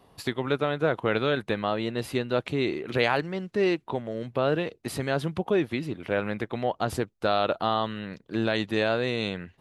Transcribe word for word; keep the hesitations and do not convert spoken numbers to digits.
Estoy completamente de acuerdo. El tema viene siendo a que realmente como un padre se me hace un poco difícil, realmente como aceptar am, la idea